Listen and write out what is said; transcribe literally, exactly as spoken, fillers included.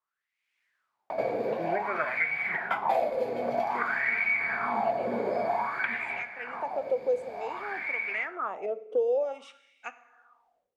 Você acredita que eu tô com esse mesmo problema? Eu tô há